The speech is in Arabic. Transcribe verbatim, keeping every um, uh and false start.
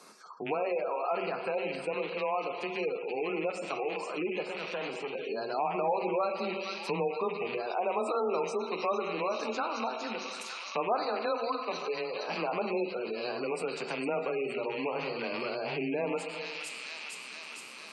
وارجع تاني للزمن كده واقعد افتكر واقول لنفسي طب ليه الدكاتره بتعمل كده؟ يعني احنا هو دلوقتي في موقفهم، يعني انا مثلا لو شفت طالب دلوقتي مش عارف معاه كده، فبرجع كده بقول طب احنا عملنا ايه؟ يعني احنا مثلا شتمناه طيب ضربناه هنا هناه مثلا